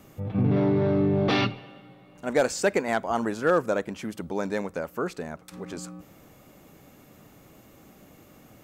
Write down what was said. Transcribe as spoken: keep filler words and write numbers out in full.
And I've got a second amp on reserve that I can choose to blend in with that first amp, which is